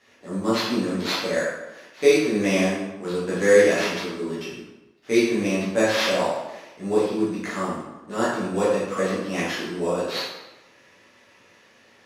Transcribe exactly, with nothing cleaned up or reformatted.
There must be no despair. Faith in man was of the very essence of religion. Faith in man's best self, in what he would become, not in what at present he actually was.